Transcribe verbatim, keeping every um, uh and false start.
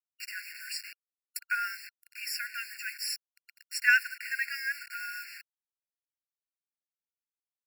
Staff of the Pentagon, uh,